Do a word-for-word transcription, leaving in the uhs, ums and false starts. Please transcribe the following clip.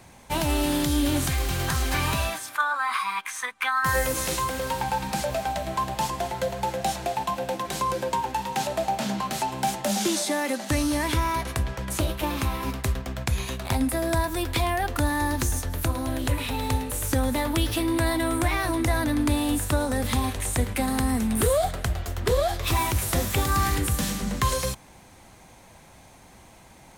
Maze, a maze full of hexagons. Be sure to bring your hat, take a hat, and a lovely pair of gloves for your hands, so that we can run around on a maze full of hexagons. Hexagons.